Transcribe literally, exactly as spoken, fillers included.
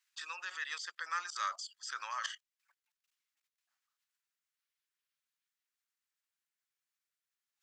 que não deveriam ser penalizados. Você não acha?